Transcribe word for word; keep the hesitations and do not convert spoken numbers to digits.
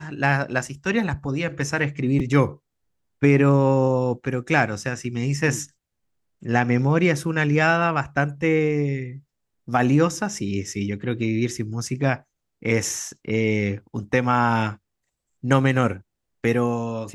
la- las historias las podía empezar a escribir yo, pero, pero claro, o sea, si me dices, la memoria es una aliada bastante valiosa, sí, sí, yo creo que vivir sin música es eh, un tema no menor, pero